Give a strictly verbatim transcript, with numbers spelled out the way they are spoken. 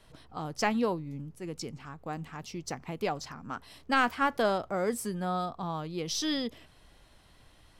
呃詹佑云这个检察官他去展开调查嘛。那他的儿子呢，呃，也是